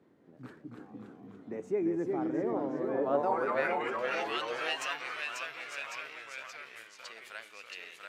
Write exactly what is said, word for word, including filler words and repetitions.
Decía que dice farreo. Che, Franco, te